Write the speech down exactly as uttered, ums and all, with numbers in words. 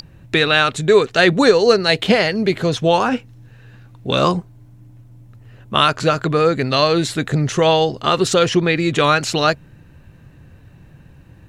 be allowed to do it. They will and they can, because why? Well, Mark Zuckerberg and those that control other social media giants like